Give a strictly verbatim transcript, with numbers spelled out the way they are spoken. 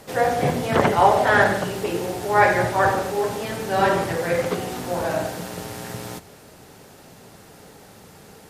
Trust in Him at all times, you people. Pour out your heart before Him. God is a refuge for us.